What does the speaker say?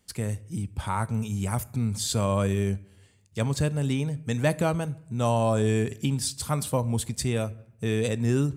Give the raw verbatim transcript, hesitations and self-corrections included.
skal i parken i aften, så øh, jeg må tage den alene. Men hvad gør man, når øh, ens transfermusketerer øh, er nede?